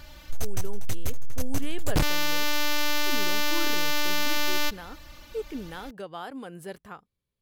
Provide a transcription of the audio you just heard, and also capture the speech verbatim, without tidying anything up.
پھولوں کے پورے برتن میں کیڑوں کو ریزتے ہوئے دیکھنا ایک ناگوار منظر تھا۔